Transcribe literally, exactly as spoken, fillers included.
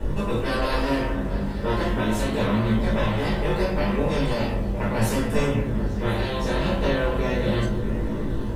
Nó được ra ba hơn. Bạn sẽ chọn những cái bài hát nếu các bạn muốn nghe nhạc hoặc là xem phim và sẽ hát karaoke nữa.